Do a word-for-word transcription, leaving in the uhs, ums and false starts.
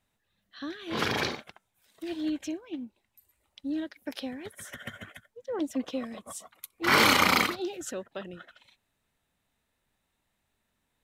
Hi. What are you doing? You looking for carrots? You're doing some carrots. You're so funny.